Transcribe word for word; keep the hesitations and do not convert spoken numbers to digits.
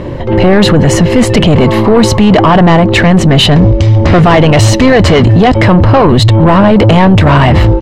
pairs with a sophisticated four-speed automatic transmission, providing a spirited yet composed ride and drive.